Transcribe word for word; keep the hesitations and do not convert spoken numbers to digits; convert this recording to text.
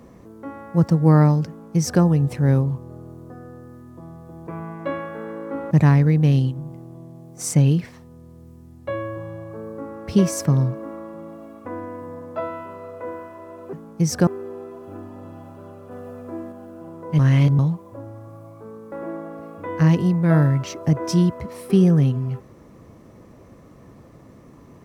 what the world is going through, but I remain safe, peaceful, is going, and I emerge a deep feeling